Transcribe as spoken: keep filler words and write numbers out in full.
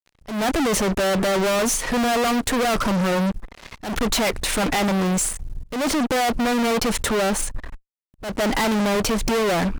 Another little bird there was whom I longed to welcome home and protect from enemies. A little bird no native to us, but than any native dearer.